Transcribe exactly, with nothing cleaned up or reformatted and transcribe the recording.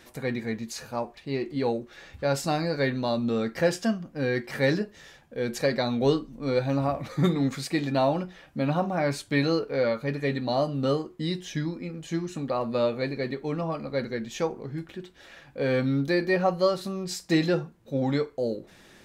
Det er rigtig, rigtig travlt her i år. Jeg har snakket rigtig meget med Christian øh, Krille, øh, tre gange rød. Øh, han har nogle forskellige navne, men ham har jeg spillet øh, rigtig, rigtig meget med i tyve enogtyve, som der har været rigtig, rigtig underholdende, rigtig, rigtig sjovt og hyggeligt. Øh, det, det har været sådan en stille, rolig år.